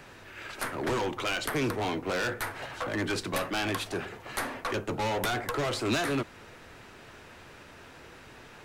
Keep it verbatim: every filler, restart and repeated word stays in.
A world-class ping pong player. I can just about manage to get the ball back across the net in a